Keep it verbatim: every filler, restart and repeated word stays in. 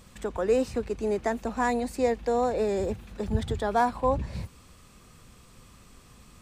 Nuestro colegio, que tiene tantos años, ¿cierto? Eh, es, es nuestro trabajo.